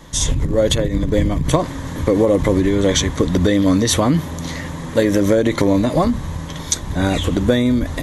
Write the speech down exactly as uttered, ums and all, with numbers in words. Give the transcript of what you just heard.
rotating the beam up top, but what I'd probably do is actually put the beam on this one, leave the vertical on that one, uh, put the beam